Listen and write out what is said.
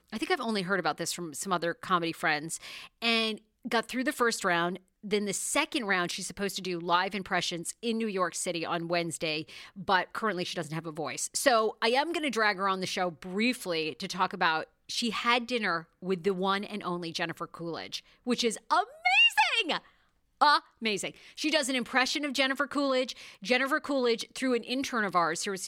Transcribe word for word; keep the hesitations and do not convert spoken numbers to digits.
I think I've only heard about this from some other comedy friends, and got through the first round. Then the second round, she's supposed to do live impressions in New York City on Wednesday, but currently she doesn't have a voice. So I am going to drag her on the show briefly to talk about she had dinner with the one and only Jennifer Coolidge, which is amazing. Amazing. She does an impression of Jennifer Coolidge. Jennifer Coolidge, through an intern of ours who was